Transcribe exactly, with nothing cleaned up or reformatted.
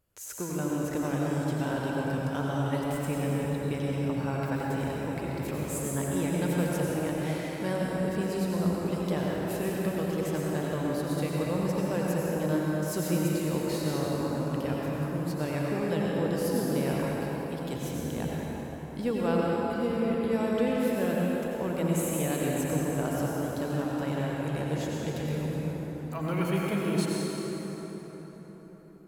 Skolan ska vara likvärdig och att alla har rätt till en utbildning av hög kvalitet och utifrån sina egna förutsättningar. Men det finns ju så många olika, förutom då till exempel de socioekonomiska förutsättningarna, så finns det ju också olika funktionsvariationer, både synliga och icke-synliga. Johan, hur gör du för att organisera din skola så att ni kan möta era elevers olika behov? Ja, när vi fick en ny